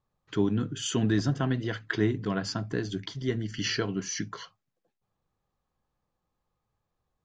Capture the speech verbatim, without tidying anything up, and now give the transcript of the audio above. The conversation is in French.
Les ketones sont des intermédiaires clés dans la synthèse de Kiliani-Fischer de sucre.